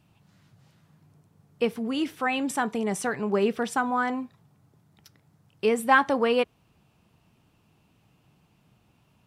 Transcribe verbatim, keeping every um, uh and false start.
if we frame something a certain way for someone, is that the way it